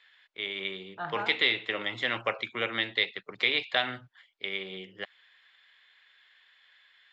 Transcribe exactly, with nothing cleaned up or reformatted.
Eh, ¿por qué Ajá. te, te lo menciono particularmente este? Porque ahí están eh,